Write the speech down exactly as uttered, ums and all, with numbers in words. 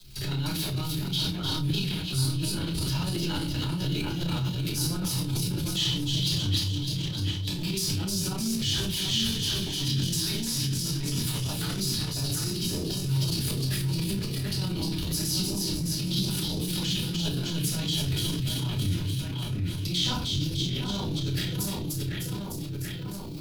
Die Schatten, die